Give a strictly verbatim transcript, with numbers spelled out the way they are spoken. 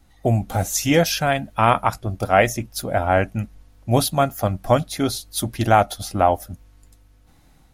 Um Passierschein A achtunddreißig zu erhalten, muss man von Pontius zu Pilatus laufen.